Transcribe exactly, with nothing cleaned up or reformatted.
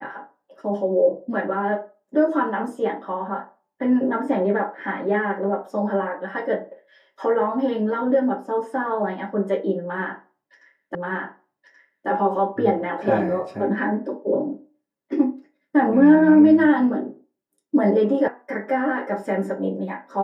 อะค่ะโคโคโวเหมือนว่าด้วยความน้ำเสียงเขาอะค่ะเป็นน้ำเสียงที่แบบหายากแล้วแบบทรงพลังแล้วถ้าเกิดเขาร้องเพลงเล่าเรื่องแบบเศร้าๆอะไรเงี้ยคุณจะอินมากแต่พอเขาเปลี่ยนแนวเพลใช่งก็ใช่ค่อนข้างตกลงแต่อืเมื่อไม่นานมเหมือนเหมือน Lady Gaga กับ Sam Smith เนี่ยเขา